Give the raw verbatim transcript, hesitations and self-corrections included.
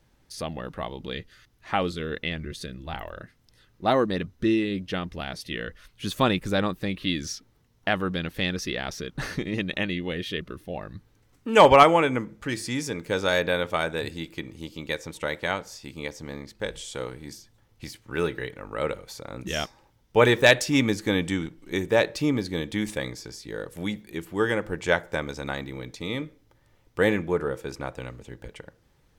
somewhere probably, Hauser, Anderson, Lauer. Lauer made a big jump last year, which is funny because I don't think he's ever been a fantasy asset in any way, shape, or form. No, but I wanted him preseason because I identified that he can he can get some strikeouts, he can get some innings pitched, so he's he's really great in a roto sense. Yeah. But if that team is going to do if that team is going to do things this year, if we if we're going to project them as a ninety win team, Brandon Woodruff is not their number three pitcher.